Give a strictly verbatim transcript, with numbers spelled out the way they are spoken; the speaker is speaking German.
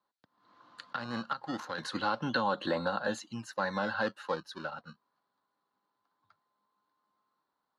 Einen Akku vollzuladen dauert länger als ihn zweimal halb voll zu laden.